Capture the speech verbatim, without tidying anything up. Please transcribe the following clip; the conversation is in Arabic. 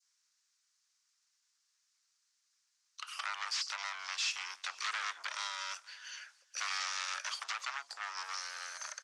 خلاص تمام ماشي. طب ايه رأيك بقى آه، اخد رقمك و